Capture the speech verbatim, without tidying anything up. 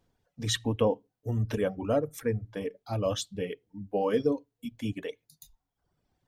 Disputó un triangular frente a los de Boedo y Tigre.